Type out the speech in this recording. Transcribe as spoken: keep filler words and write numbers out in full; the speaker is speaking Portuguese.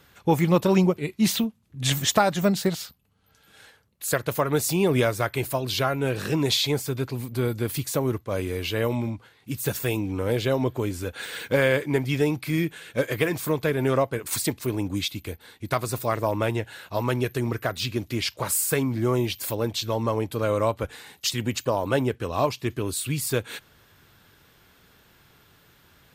ouvir noutra língua. Isso está a desvanecer-se. De certa forma, sim. Aliás, há quem fale já na renascença da, da, da ficção europeia. Já é um... It's a thing, não é? Já é uma coisa. Uh, na medida em que a, a grande fronteira na Europa sempre foi linguística. E estavas a falar da Alemanha. A Alemanha tem um mercado gigantesco, quase cem milhões de falantes de alemão em toda a Europa, distribuídos pela Alemanha, pela Áustria, pela Suíça.